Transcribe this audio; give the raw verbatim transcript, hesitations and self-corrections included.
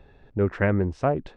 No tram in sight.